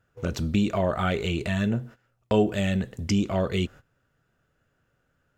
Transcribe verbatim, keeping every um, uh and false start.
That's B R I A N O N D R A